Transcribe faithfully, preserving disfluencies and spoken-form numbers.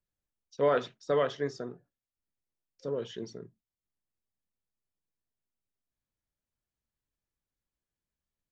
سبعة وعشرين سنة. سبعة وعشرين سنة.